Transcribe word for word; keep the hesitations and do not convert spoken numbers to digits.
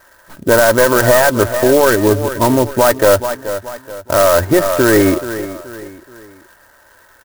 that I've ever had before. It was almost like a uh, history